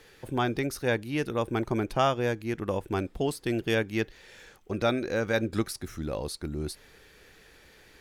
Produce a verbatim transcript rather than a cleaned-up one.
auf meinen Dings reagiert oder auf meinen Kommentar reagiert oder auf mein Posting reagiert und dann äh, werden Glücksgefühle ausgelöst.